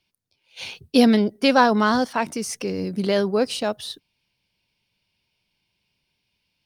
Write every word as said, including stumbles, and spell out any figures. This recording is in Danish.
Jamen, det var jo meget faktisk, øh vi lavede workshops